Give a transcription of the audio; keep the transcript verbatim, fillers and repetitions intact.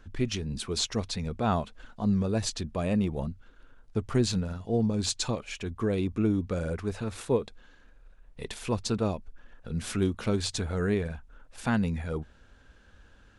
Pigeons were strutting about, unmolested by anyone. The prisoner almost touched a grey-blue bird with her foot. It fluttered up and flew close to her ear, fanning her.